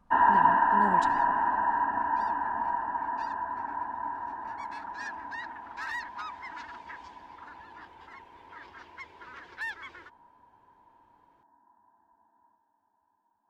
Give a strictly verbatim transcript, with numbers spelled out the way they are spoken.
No, another time.